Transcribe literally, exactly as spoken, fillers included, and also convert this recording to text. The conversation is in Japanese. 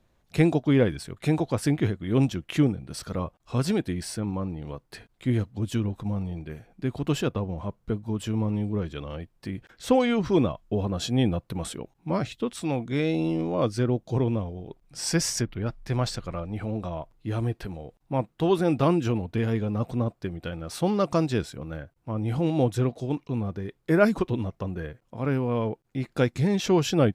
建国以来ですよ。建国はせんきゅうひゃくよんじゅうきゅうねんですから、初めてせんまんにん割ってきゅうひゃくごじゅうろくまんにんで、で今年は多分はっぴゃくごじゅうまんにんぐらいじゃないっていう、そういう風なお話になってますよ。まあ一つの原因はゼロコロナをせっせとやってましたから、日本がやめてもまあ当然男女の出会いがなくなってみたいな、そんな感じですよね。まあ日本もゼロコロナでえらいことになったんで、あれは一回検証しない